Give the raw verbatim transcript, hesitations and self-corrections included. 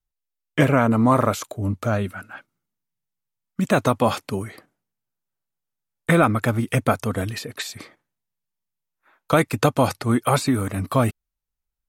Eräänä marraskuun päivänä. Mitä tapahtui? Elämä kävi epätodelliseksi. Kaikki tapahtui asioiden kaikki.